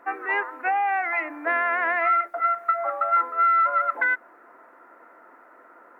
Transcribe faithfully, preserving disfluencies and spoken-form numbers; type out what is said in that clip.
This very night.